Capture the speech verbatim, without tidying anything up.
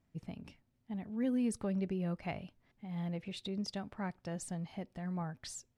you think. And it really is going to be okay. And if your students don't practice and hit their marks,